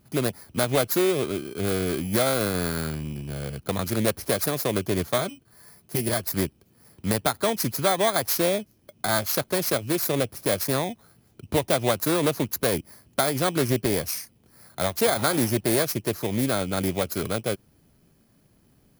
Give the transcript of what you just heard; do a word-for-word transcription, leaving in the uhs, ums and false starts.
Mais ma voiture, il euh, y a un, euh, comment dire, une application sur le téléphone qui est gratuite. Mais par contre, si tu veux avoir accès à certains services sur l'application pour ta voiture, là, il faut que tu payes. Par exemple, le G P S. Alors, tu sais, avant, les G P S étaient fournis dans, dans les voitures. Hein?